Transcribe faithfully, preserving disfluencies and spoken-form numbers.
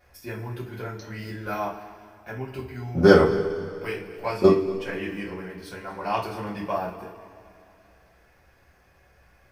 Sì, è molto più tranquilla, è molto più Vero. poi quasi No cioè io io ovviamente sono innamorato, sono di parte.